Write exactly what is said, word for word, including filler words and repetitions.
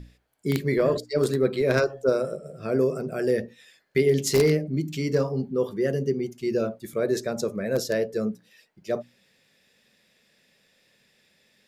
Ich mich auch. Servus, lieber Gerhard. Äh, hallo an alle P L C-Mitglieder und noch werdende Mitglieder. Die Freude ist ganz auf meiner Seite und ich glaube,